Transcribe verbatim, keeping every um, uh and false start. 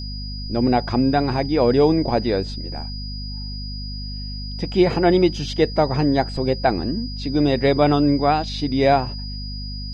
너무나 감당하기 어려운 과제였습니다. 특히 하나님이 주시겠다고 한 약속의 땅은 지금의 레바논과 시리아,